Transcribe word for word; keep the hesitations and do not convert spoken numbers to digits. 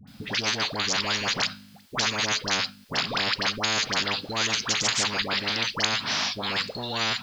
Wamekuwa